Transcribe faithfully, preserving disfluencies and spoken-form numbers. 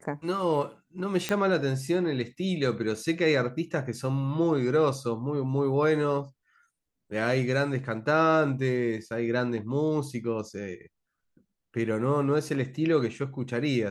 No, no me llama la atención el estilo, pero sé que hay artistas que son muy grosos, muy, muy buenos. Eh, Hay grandes cantantes, hay grandes músicos, eh, pero no, no es el estilo que yo escucharía.